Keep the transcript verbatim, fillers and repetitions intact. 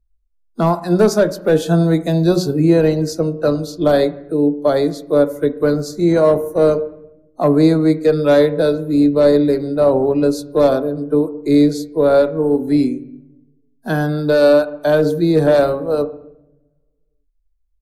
Now in this expression we can just rearrange some terms like two pi square frequency of uh, a wave we can write as V by lambda whole square into A square rho V, and uh, as we have uh,